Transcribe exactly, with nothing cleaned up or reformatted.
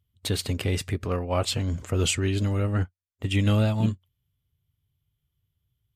just in case people are watching for this reason or whatever. Did you know that one?